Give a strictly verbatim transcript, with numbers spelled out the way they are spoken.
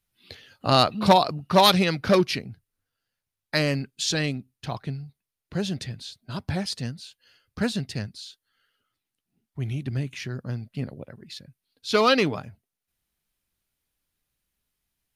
uh, mm-hmm. caught, caught him coaching and saying, talking present tense, not past tense, present tense. We need to make sure, and you know, whatever he said. So anyway,